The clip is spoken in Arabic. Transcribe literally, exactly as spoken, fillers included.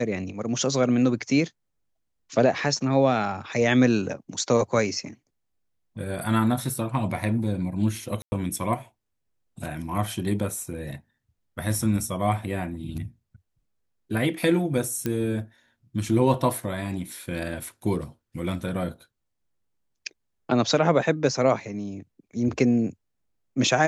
يعني مرموش اصغر منه بكتير، فلا حاسس ان هو هيعمل مستوى كويس يعني. آه، انا عن نفسي الصراحه انا بحب مرموش اكتر من صلاح. آه، ما اعرفش ليه، بس آه، بحس ان صلاح يعني لعيب حلو، بس آه، مش اللي هو طفره يعني في في الكوره. ولا انت ايه رايك؟ انا بصراحة بحب صلاح يعني، يمكن مش عارف